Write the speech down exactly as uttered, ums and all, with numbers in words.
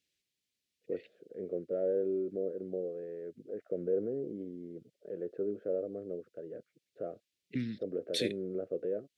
Pues encontrar el, mo- el modo de esconderme y el hecho de usar armas me gustaría. O sea, por Mm, ejemplo, estás sí, en la azotea